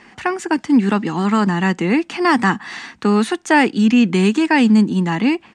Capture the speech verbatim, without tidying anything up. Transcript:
프랑스 같은 유럽 여러 나라들, 캐나다, 또 숫자 일이 네 개가 있는 이 날을